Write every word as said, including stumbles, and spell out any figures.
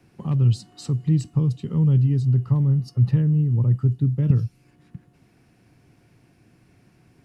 others, so please post your own ideas in the comments and tell me what I could do better.